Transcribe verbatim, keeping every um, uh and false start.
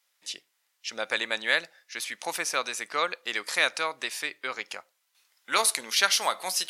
Je m'appelle Emmanuel, je suis professeur des écoles et le créateur d'Effet Eureka. Lorsque nous cherchons à constituer